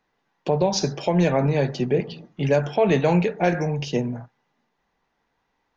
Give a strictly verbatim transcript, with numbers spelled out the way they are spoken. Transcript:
Pendant cette première année à Québec, il apprend les langues algonquiennes.